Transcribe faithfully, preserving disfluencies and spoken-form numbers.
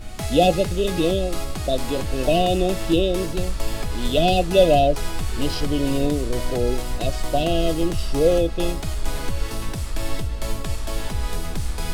Я затвердел, как Геркулан у Пензы, и я для вас не шевельну рукой. Оставим счеты.